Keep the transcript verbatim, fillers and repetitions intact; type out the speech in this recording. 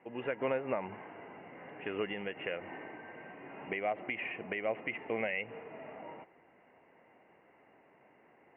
Autobus jako neznám. šest hodin večer. Býval spíš, býval spíš plnej.